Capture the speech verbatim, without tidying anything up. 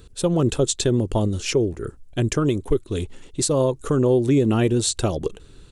Someone touched him upon the shoulder, and turning quickly, he saw Colonel Leonidas Talbot.